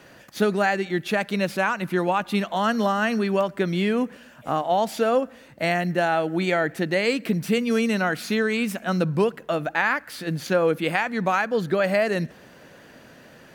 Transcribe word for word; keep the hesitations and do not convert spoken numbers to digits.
So glad that you're checking us out. And if you're watching online, we welcome you uh, also. And uh, we are today continuing in our series on the book of Acts. And so if you have your Bibles, go ahead and